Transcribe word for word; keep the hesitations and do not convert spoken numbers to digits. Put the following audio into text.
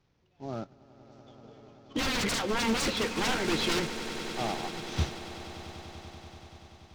What? You only got one runner this year. Oh.